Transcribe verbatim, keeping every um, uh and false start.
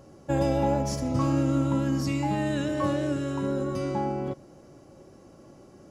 To lose you.